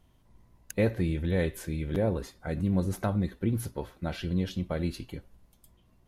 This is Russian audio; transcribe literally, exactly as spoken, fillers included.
Это является и являлось одним из основных принципов нашей внешней политики.